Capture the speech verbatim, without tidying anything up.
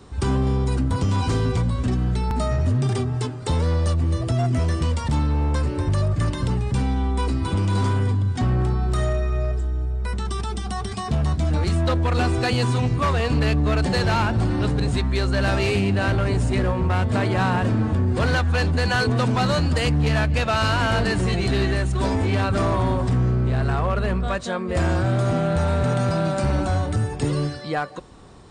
Es un joven de corta edad, los principios de la vida lo hicieron batallar, con la frente en alto pa' donde quiera que va, decidido y desconfiado, y a la orden pa' chambear. Y a